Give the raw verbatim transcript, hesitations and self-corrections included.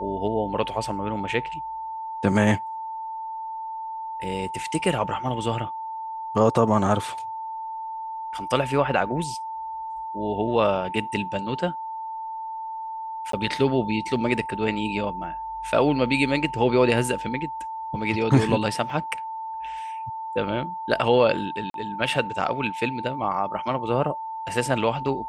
وهو ومراته حصل ما بينهم مشاكل. تمام. آه، تفتكر عبد الرحمن ابو زهره؟ اه طبعا عارفه. كان طالع فيه واحد عجوز وهو جد البنوته، فبيطلبوا بيطلب ماجد الكدواني يجي يقعد معاه. فاول ما بيجي ماجد هو بيقعد يهزق في ماجد، وماجد يقعد يقول له الله يسامحك. تمام. لا هو ال- ال- المشهد بتاع اول الفيلم ده مع عبد الرحمن ابو زهره اساسا لوحده